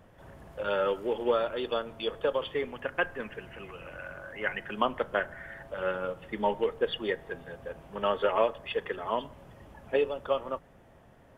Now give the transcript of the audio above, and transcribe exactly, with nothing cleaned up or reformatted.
وهو أيضا يعتبر شيء متقدم في يعني في المنطقة في موضوع تسوية المنازعات بشكل عام. أيضا كان هناك